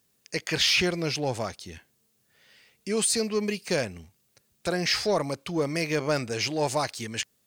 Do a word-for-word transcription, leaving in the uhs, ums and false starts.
a crescer na Eslováquia. Eu, sendo americano, transformo a tua mega banda Eslováquia, mas